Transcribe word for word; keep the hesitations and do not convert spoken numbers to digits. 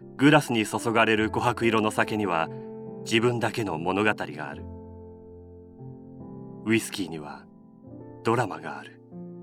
グラスに注がれる琥珀色の酒には自分だけの物語がある。ウイスキーにはドラマがある。